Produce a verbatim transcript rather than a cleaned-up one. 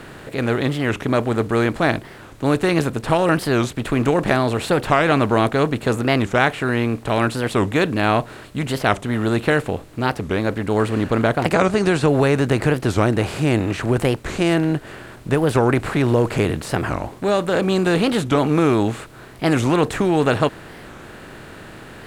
and the engineers came up with a brilliant plan. The only thing is that the tolerances between door panels are so tight on the Bronco because the manufacturing tolerances are so good now, you just have to be really careful not to bang up your doors when you put them back on. I gotta think there's a way that they could have designed the hinge with a pin that was already pre-located somehow. Well, the, I mean, the hinges don't move, and there's a little tool that helps